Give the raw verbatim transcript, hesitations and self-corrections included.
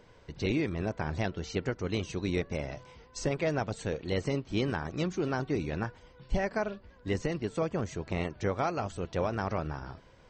这月民的大量都写着主领数个月呗，三个那不错，来生地那你们说那对月呢，太个来生的作用数根，这个老师这我拿着呢。